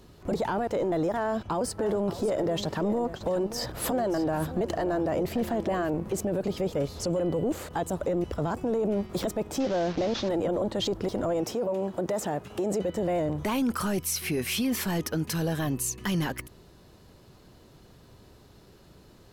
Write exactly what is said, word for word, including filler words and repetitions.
Und ich arbeite in der Lehrerausbildung hier in der Stadt Hamburg und voneinander, miteinander, in Vielfalt lernen, ist mir wirklich wichtig. Sowohl im Beruf als auch im privaten Leben. Ich respektiere Menschen in ihren unterschiedlichen Orientierungen und deshalb gehen Sie bitte wählen. Dein Kreuz für Vielfalt und Toleranz. Eine Aktion.